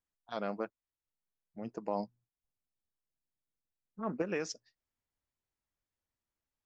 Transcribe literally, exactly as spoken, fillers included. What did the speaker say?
Caramba, muito bom. Ah, beleza.